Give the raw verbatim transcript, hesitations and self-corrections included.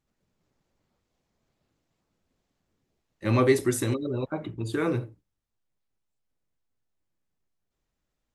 É uma vez por semana lá que funciona?